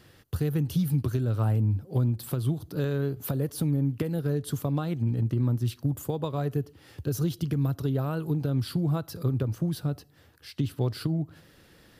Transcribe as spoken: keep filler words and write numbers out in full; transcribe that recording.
präventiven Brille rein und versucht, äh, Verletzungen generell zu vermeiden, indem man sich gut vorbereitet, das richtige Material unterm Schuh hat, unterm Fuß hat, Stichwort Schuh,